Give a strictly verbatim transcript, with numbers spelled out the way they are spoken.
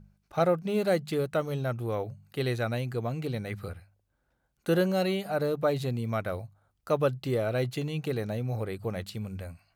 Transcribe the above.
भारतनि राज्यो तामिलनाडुआव गेलेजानाय गोबां गेलेनायफोर। दोरोङारि आरो बायजोनि मादाव काबाड्डिया राज्योनि गेलेनाय महरै गनायथि मोनदों।